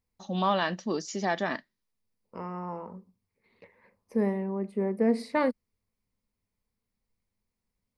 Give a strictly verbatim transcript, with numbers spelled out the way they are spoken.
红猫蓝兔七侠传》。哦，对，我觉得上